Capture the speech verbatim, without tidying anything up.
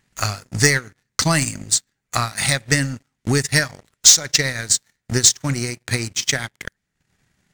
uh, their claims uh, have been withheld, such as this twenty-eight page chapter.